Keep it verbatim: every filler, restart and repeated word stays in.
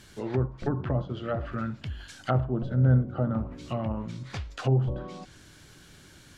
a word, word processor after and afterwards, and then kind of um, post